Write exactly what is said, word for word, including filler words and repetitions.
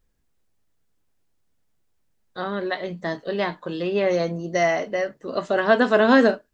اه لا، انت هتقولي على الكلية يعني، ده ده بتبقى فرهدة فرهدة.